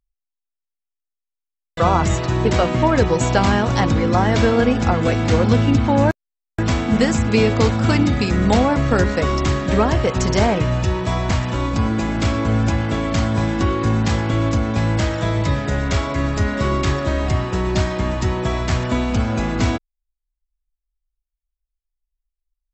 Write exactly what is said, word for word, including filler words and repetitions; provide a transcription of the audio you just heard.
Frost. If affordable style and reliability are what you're looking for, this vehicle couldn't be more perfect. Drive it today.